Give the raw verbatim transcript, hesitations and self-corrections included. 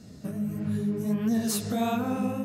In this brown